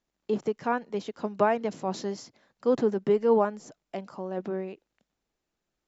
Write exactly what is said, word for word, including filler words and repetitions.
If they can't, they should combine their forces, go to the bigger ones, and collaborate.